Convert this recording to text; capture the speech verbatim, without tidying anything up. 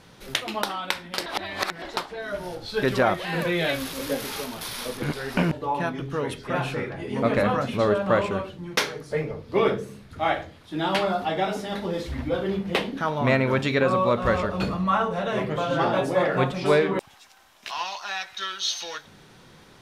Come on in here, man. It's a terrible situation. Good job. To be in. Thank you so much. Okay, very good. Captain Pearl's pressure. Okay, lowers pressure. Bingo. Good. All right. So now uh, I got a sample history. Do you have any pain? How long? Manny, what'd you get as a blood pressure? Uh, a, a mild headache, but uh, that's not. Which, wait. All actors for.